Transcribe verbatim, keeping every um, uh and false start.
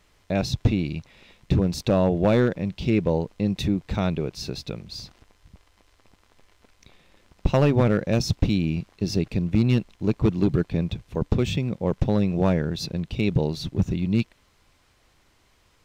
S P to install wire and cable into conduit systems. Polywater S P is a convenient liquid lubricant for pushing or pulling wires and cables with a unique